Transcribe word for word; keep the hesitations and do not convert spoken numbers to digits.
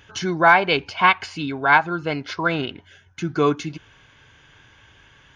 to ride a taxi rather than train to go to the